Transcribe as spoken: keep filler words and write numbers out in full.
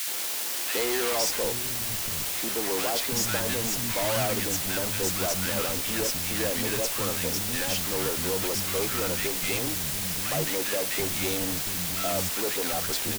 There also, people were watching Simon ball out against Memphis last night on E S P N. Maybe that's one of the national or global exposure on a big game. Might make that big game uh, flip an opportunity.